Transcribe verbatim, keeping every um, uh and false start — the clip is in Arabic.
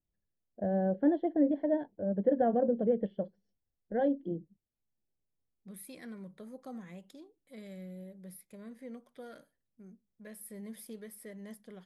آه، فانا شايفه ان دي حاجه آه، بترجع برضه لطبيعه الشخص. رايك ايه؟ بصي انا متفقة معاكي، آه بس كمان في نقطة، بس نفسي بس الناس